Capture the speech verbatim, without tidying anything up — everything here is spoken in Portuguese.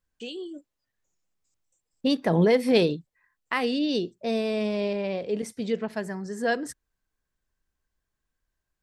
Tinha. Então, levei. Aí, é, eles pediram para fazer uns exames.